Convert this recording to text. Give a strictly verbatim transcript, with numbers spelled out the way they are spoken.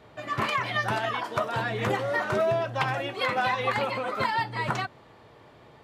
Dari polayo, dari polayo.